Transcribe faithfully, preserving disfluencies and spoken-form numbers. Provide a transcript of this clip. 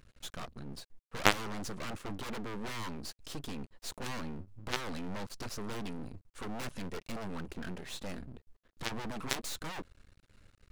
Scotland's, for Ireland's of unforgettable wrongs, kicking, squalling, bawling most desolatingly, for nothing that anyone can understand. There will be great scope